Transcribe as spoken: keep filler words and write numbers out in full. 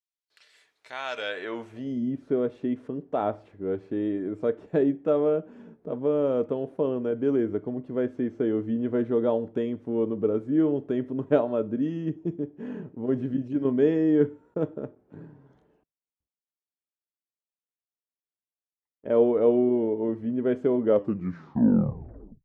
Cara, eu vi isso, eu achei fantástico. Eu achei. Só que aí tava. Tava. Tão falando, né? Beleza, como que vai ser isso aí? O Vini vai jogar um tempo no Brasil, um tempo no Real Madrid. Vão dividir no meio. É o, é o, o Vini vai ser o gato de chumbo.